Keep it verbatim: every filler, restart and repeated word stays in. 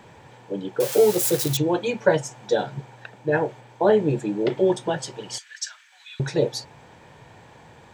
When you've got all the footage you want, you press Done. Now, iMovie will automatically split up all your clips